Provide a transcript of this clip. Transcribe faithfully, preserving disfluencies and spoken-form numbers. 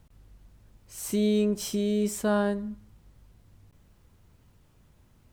星期三